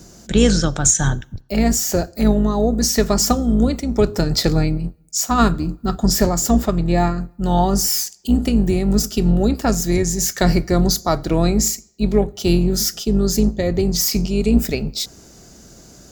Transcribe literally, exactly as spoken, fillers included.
presos ao passado. Essa é uma observação muito importante, Elaine. Sabe, na constelação familiar, nós entendemos que muitas vezes carregamos padrões e bloqueios que nos impedem de seguir em frente.